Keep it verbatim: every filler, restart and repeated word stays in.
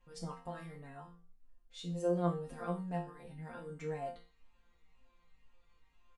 was not by her now. She was alone with her own memory and her own dread.